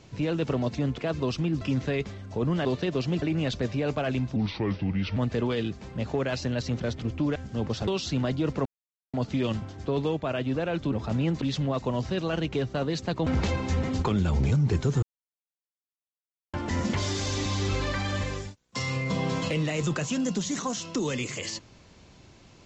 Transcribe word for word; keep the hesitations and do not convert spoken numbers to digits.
de promoción C A D dos mil quince con una doce dos mil línea especial para el impulso al turismo en Teruel, mejoras en las infraestructuras, nuevos actos y mayor promoción, todo para ayudar al alojamiento turismo a conocer la riqueza de esta comunidad. Con la unión de todos. En la educación de tus hijos, tú eliges.